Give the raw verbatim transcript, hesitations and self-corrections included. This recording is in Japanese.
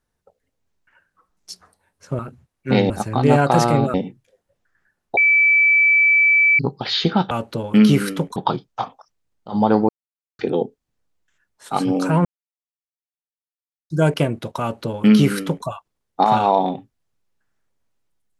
そうなんえー、なですよね。で、かなあ、確かにまあ、かね、どっか滋賀とあと、岐阜とか、とか行ったのか。あんまり覚えてないけど、そうですね、あの、神奈川県とか、あと、岐阜とかが、ああ、